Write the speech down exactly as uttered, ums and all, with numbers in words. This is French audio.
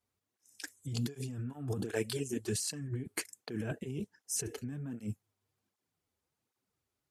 Il devient membre de la Guilde de Saint-Luc de La Haye cette même année.